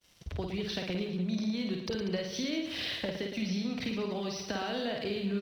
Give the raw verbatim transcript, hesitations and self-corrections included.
Produire chaque année des milliers de tonnes d'acier. Cette usine, Krivogorostal, est le